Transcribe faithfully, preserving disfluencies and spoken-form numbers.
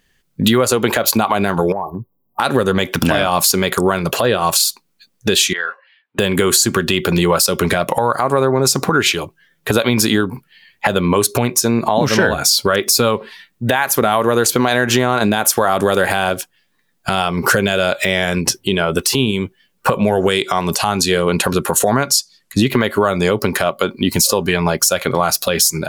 The U S Open Cup's not my number one. I'd rather make the playoffs no. and make a run in the playoffs this year than go super deep in the U S Open Cup, or I'd rather win the Supporters Shield because that means that you're had the most points in all well, of M L S, sure. right? So that's what I would rather spend my energy on, and that's where I would rather have um, Crenetta and you know the team put more weight on Lattanzio in terms of performance, because you can make a run in the Open Cup, but you can still be in like second to last place in